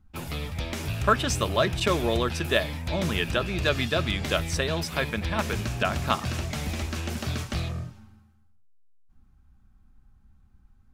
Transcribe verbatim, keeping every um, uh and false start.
Purchase the Light Show Roller today, only at w w w dot sales dash happen dot com.